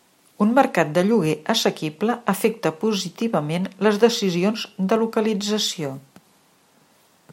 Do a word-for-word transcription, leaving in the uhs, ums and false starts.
Un mercat de lloguer assequible afecta positivament les decisions de localització.